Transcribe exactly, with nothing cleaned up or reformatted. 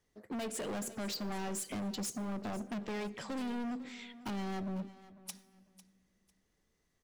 makes it less personalized and just more of a, a very clean, um,